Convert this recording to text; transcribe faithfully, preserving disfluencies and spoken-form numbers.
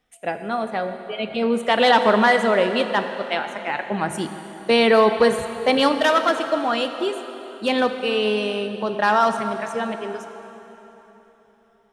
extras, ¿no? O sea, uno tiene que buscarle la forma de sobrevivir, tampoco te vas a quedar como así. Pero pues tenía un trabajo así como X y en lo que encontraba, o sea, mientras iba metiendo